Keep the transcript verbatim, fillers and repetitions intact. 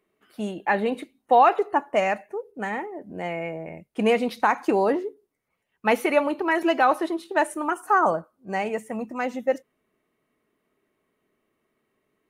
que a gente pode estar perto, né? né? Que nem a gente está aqui hoje, mas seria muito mais legal se a gente estivesse numa sala, né? Ia ser muito mais divertido.